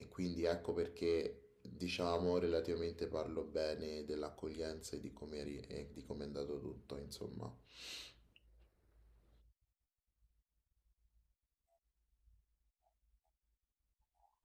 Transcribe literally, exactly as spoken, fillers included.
e quindi ecco perché diciamo relativamente parlo bene dell'accoglienza e di come, ri- e di come è andato tutto, insomma.